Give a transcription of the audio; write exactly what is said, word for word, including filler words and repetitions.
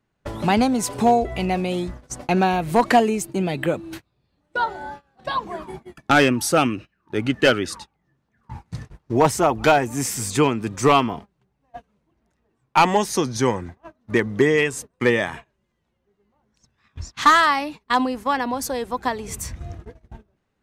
My name is Paul and I'm a, I'm a vocalist in my group. I am Sam, the guitarist. What's up guys, this is John, the drummer. I'm also John, the bass player. Hi, I'm Yvonne, I'm also a vocalist.